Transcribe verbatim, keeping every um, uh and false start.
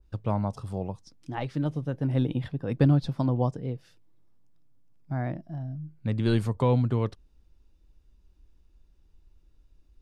de plan had gevolgd? Nou, ik vind dat altijd een hele ingewikkeld. Ik ben nooit zo van de what if. Maar... Uh... Nee, die wil je voorkomen door het